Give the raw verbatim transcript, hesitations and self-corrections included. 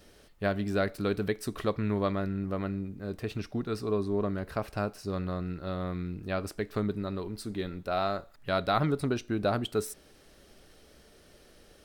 ja, wie gesagt, Leute wegzukloppen, nur weil man, weil man äh, technisch gut ist oder so oder mehr Kraft hat, sondern ähm, ja, respektvoll miteinander umzugehen. Und da, ja, da haben wir zum Beispiel, da habe ich das